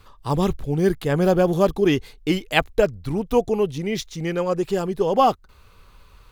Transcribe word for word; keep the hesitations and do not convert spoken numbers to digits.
আমার ফোনের ক্যামেরা ব্যবহার করে এই অ্যাপটা দ্রুত কোনও জিনিস চিনে নেওয়া দেখে আমি তো অবাক!